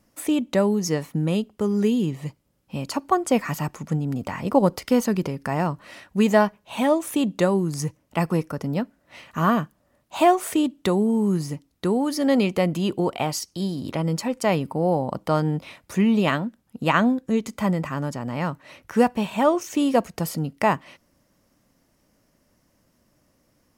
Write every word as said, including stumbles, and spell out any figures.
healthy dose of make-believe. 예, 첫 번째 가사 부분입니다. 이거 어떻게 해석이 될까요? With a healthy dose 라고 했거든요. 아, healthy dose. dose는 일단 D-O-S-E라는 철자이고 어떤 분량, 양을 뜻하는 단어잖아요. 그 앞에 healthy가 붙었으니까